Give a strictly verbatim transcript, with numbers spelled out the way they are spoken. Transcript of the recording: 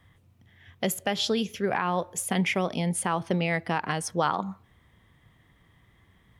especially throughout Central and South America as well.